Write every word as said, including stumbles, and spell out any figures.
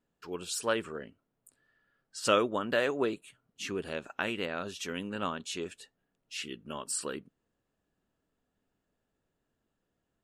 short of slavery. So one day a week, she would have eight hours during the night shift. She did not sleep.